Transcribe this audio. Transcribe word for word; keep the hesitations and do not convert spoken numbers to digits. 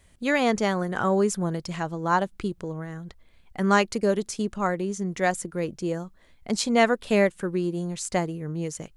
Your Aunt Ellen always wanted to have a lot of people around, and liked to go to tea parties and dress a great deal, and she never cared for reading or study or music.